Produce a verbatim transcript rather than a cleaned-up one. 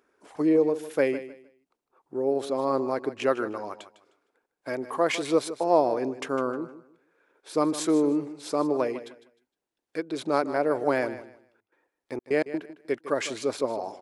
wheel of fate rolls on like a juggernaut and crushes us all in turn, some soon, some late. It does not matter when. In the end, it crushes us all.